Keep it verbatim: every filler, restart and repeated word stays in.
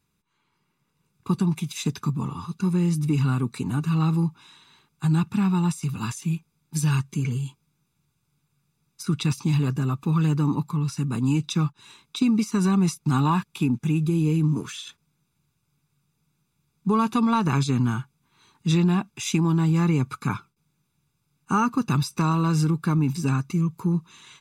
Potom, keď všetko bolo hotové, zdvihla ruky nad hlavu a naprávala si vlasy v zátilí. Súčasne hľadala pohľadom okolo seba niečo, čím by sa zamestnala, kým príde jej muž. Bola to mladá žena, žena Šimona Jariabka. A ako tam stála s rukami v zátilku,